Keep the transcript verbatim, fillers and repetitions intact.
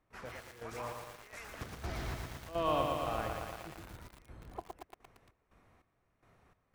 Oh my.